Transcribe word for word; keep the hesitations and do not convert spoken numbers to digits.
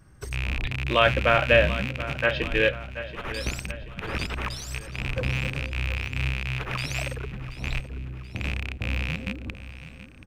Like about there. That should do it. That should do it. That should do it.